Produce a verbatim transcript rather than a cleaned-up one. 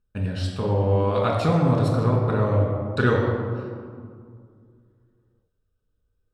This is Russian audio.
что Артём рассказал про трёх